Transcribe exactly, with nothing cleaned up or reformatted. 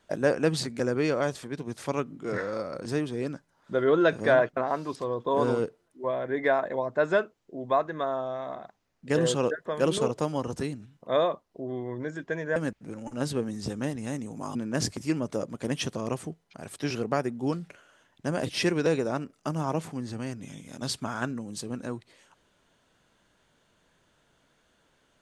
لا- لابس الجلابيه وقاعد في بيته بيتفرج آه، زيه زينا. ده بيقول لك أنت كان عنده سرطان و- فاهم؟ ورجع واعتزل، وبعد ما جاله آه، سر... اتشفى جاله منه. سرطان مرتين. اه ونزل تاني ده. جامد بالمناسبة من زمان يعني، ومع ان الناس كتير ما, ت... ما كانتش تعرفه، ما عرفتوش غير بعد الجون. انما الشرب ده يا جدعان انا اعرفه من زمان، يعني انا اسمع عنه من زمان قوي.